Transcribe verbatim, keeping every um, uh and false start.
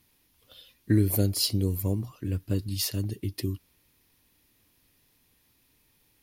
Le vingt-six novembre, la palissade était au